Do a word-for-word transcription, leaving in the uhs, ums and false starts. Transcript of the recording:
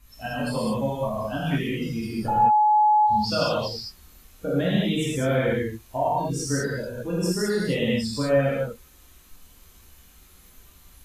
and also on the profiles and through the interviews themselves. But many years ago, after the Spirit, when the Spirit came, where